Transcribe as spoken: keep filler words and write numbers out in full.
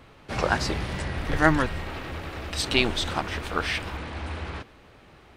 Classic. Remember, this game was controversial.